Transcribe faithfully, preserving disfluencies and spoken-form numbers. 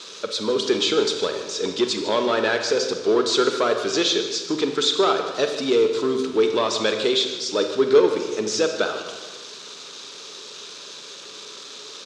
most insurance plans and gives you online access to board-certified physicians who can prescribe F D A-approved weight loss medications like Wegovy and Zepbound.